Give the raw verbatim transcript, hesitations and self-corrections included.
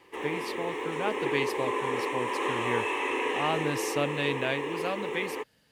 baseball crew, not the baseball crew, the sports crew here on this Sunday night. It was on the base